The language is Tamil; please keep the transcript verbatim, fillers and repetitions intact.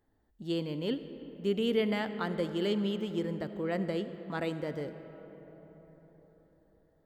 ஏனெனில் திடீரென அந்த இலை மீது இருந்த குழந்தை மறைந்தது.